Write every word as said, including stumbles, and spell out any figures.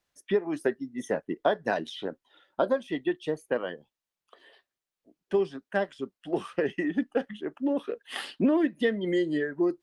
первой статьи десятой. А дальше? А дальше идет часть вторая. Тоже так же плохо или так же плохо. Но, тем не менее, вот